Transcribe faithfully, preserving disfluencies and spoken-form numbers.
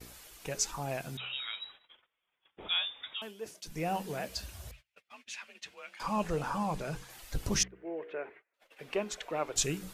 gets higher and I lift the outlet, the pump is having to work harder and harder to push the water against gravity